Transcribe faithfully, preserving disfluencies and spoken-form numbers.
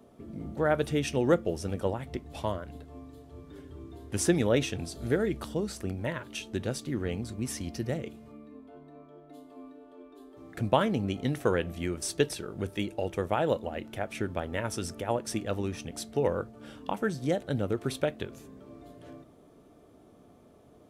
gravitational ripples in a galactic pond. The simulations very closely match the dusty rings we see today. Combining the infrared view of Spitzer with the ultraviolet light captured by NASA's Galaxy Evolution Explorer offers yet another perspective.